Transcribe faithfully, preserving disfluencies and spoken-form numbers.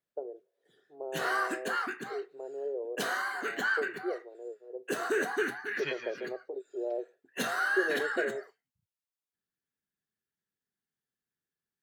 también más eh, mano de obra, más policías, mano de obra en policía, que sí, sí, sí. Unas policías que no necesariamente